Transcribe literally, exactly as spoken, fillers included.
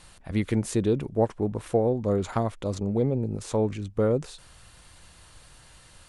Have you considered what will befall those half-dozen women in the soldiers' berths?